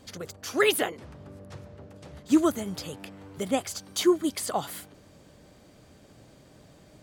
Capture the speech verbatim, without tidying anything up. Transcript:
charged with treason. You will then take the next two weeks off.